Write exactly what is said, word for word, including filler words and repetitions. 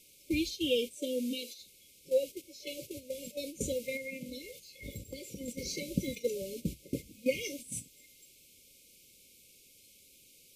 appreciate so much boys at the shelter. Love them so very much. This is the shelter dog. Yes.